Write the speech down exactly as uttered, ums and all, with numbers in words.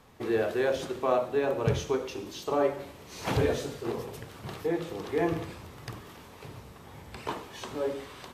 There, there's the part there where I switch and strike. There's the throw. Okay, so again, strike.